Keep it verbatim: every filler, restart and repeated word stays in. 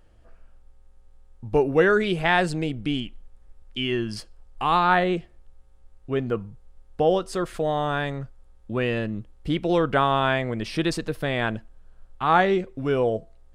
But where he has me beat is I, when the bullets are flying, when people are dying, when the shit has hit the fan, I will